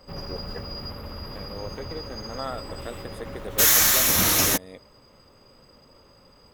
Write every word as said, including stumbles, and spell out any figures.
بالضبط كده. هو فكرة إن أنا دخلت في سكة الراب أصلًا يعني